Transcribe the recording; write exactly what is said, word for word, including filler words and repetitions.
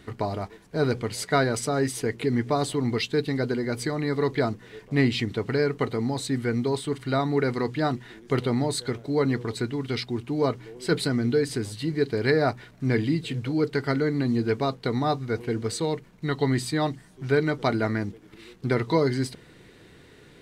përpara. Edhe për Sky asaj se kemi pasur mbështetje nga delegacioni evropian. Ne ishim të prerë për të mos i vendosur flamur evropian, për të mos kërkuar një procedurë të shkurtuar, sepse mendoj se zgjidhjet e reja në ligj duhet të kalojnë në një debat të madh dhe thelbësor në komision dhe në parlament. Ndërkohë ekziston